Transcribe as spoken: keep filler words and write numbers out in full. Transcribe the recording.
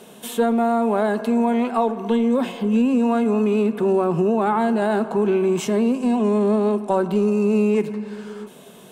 السماوات والأرض يحيي ويميت وهو على كل شيء قدير